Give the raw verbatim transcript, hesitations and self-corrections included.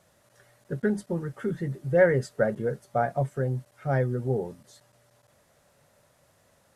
The principal recruited various graduates by offering high rewards.